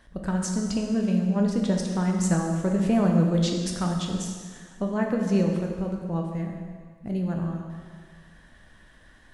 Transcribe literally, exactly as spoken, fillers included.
But Constantine Levine wanted to justify himself for the failing of which he was conscious, of lack of zeal for the public welfare, and he went on.